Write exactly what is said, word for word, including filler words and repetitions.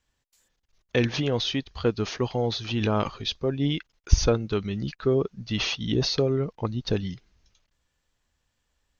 Elle vit ensuite près de Florence Villa Ruspoli, San Domenico di Fiesole en Italie.